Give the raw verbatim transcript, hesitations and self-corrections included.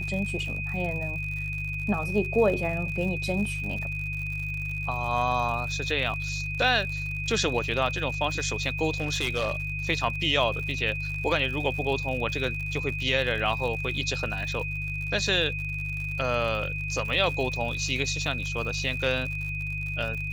争取什么，他也能脑子里过一下，然后给你争取那个。啊，是这样。但就是我觉得啊，这种方式首先沟通是一个非常必要的，并且我感觉如果不沟通，我这个就会憋着，然后会一直很难受。但是，呃，怎么样沟通？是一个是像你说的，先跟呃